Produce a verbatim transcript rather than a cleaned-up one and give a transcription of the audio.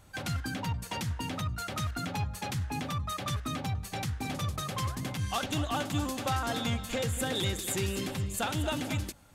अर्जुन अजूबा लिखे सले सिंह संगम।